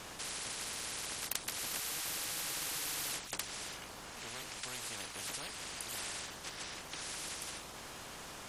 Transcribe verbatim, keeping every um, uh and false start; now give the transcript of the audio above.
We won't break in it this time.